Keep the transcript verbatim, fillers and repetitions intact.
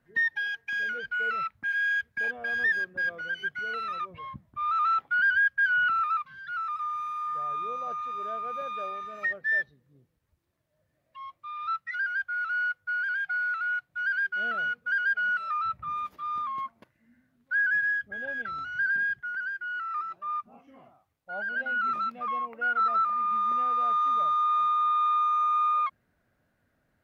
Demek seni, seni aramak zorunda kaldım. Kusura bakma baba. Ya yol açık buraya kadar da oradan o kadar açık değil. He. Öyle miymiş? Abi buradan Gizgine'den oraya kadar açık, Gizgine'ye de açık.